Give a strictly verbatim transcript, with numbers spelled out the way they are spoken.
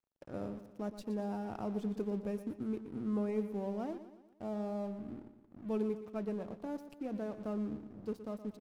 uh, tlačená, alebo že by to bolo bez m- mojej vôle. Uh, boli mi kladené otázky a dal, dal, dostala som